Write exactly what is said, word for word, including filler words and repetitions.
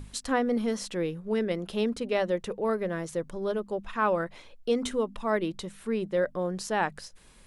first time in history, women came together to organize their political power into a party to free their own sex.